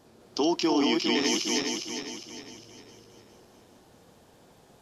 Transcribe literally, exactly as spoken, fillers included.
東京雪です。